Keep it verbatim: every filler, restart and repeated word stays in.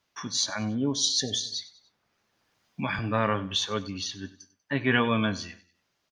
ألف وتسعمية وستة وستين محمد عرف بسعود يسبد agraw amaziɣ.